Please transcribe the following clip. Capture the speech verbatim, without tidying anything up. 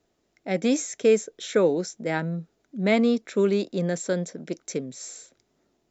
as this case shows there are many truly innocent victims